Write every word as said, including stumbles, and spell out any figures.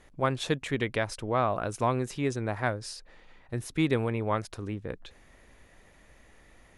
One should treat a guest well as long as he is in the house, and speed him when he wants to leave it.